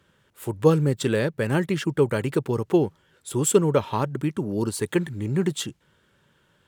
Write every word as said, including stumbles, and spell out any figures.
Football மேட்ச்ல penalty shootout அடிக்கப் போறப்போ சூசனோட heart beat ஒரு செகன்ட் நின்னுடுச்சு.